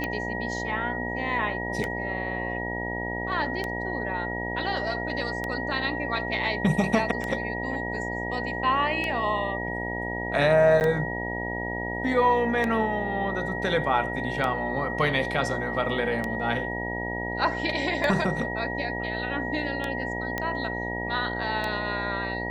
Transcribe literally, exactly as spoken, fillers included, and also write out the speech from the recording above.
Ed esibisce anche hai Sì. qualche... Ah, addirittura. Allora eh, poi devo ascoltare anche qualche... Hai pubblicato su YouTube, su Spotify o... Eh, più o meno da tutte le parti, diciamo. Poi nel caso ne parleremo, dai. Ok, ok, ok, allora non vedo l'ora di ascoltarla, ma... eh,